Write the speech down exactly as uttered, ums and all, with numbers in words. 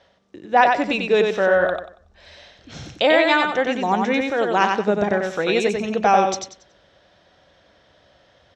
that could be good for airing out dirty laundry, for lack of a better phrase. I think about